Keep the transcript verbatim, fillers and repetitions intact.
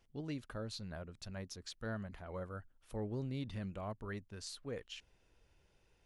We'll leave Carson out of tonight's experiment, however, for we'll need him to operate this switch.